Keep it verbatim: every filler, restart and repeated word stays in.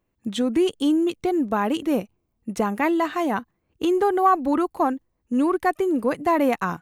ᱡᱩᱫᱤ ᱤᱧ ᱢᱤᱫᱴᱟᱝ ᱵᱟᱹᱲᱤᱡ ᱨᱮ ᱡᱟᱸᱜᱟᱧ ᱞᱟᱦᱟᱭᱟ, ᱤᱧ ᱫᱚ ᱱᱚᱶᱟ ᱵᱩᱨᱩ ᱠᱷᱚᱱ ᱧᱩᱨ ᱠᱟᱛᱮᱧ ᱜᱚᱡ ᱫᱟᱲᱮᱭᱟᱜᱼᱟ ᱾